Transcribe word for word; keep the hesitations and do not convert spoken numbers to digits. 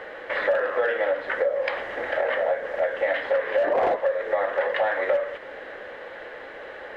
Started thirty minutes ago. I, I, I can't say that. By the time we don't